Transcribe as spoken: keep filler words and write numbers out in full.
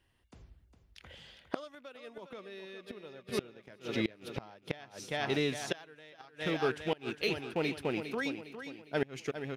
Hello, everybody, and welcome in to another episode of the Couch G Ms podcast. It is Saturday, October twenty-eighth, twenty twenty-three. I'm your host, I'm your